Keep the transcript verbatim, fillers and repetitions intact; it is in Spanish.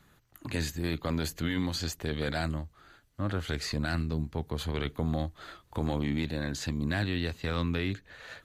que este, cuando estuvimos este verano, ¿no?, reflexionando un poco sobre cómo, cómo vivir en el seminario y hacia dónde ir,